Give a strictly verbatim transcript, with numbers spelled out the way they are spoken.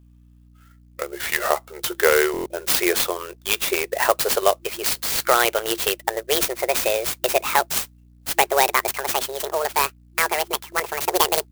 And if you happen to go and see us on YouTube, it helps us a lot if you subscribe on YouTube. And the reason for this is, is it helps spread the word about this conversation using all of the algorithmic wonderfulness that we don't really